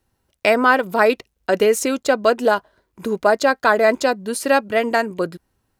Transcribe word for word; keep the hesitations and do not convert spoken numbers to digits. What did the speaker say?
MR white adhesive च्या बदला धूपाच्या काडयां च्या दुसऱ्या ब्रँडान बदलूं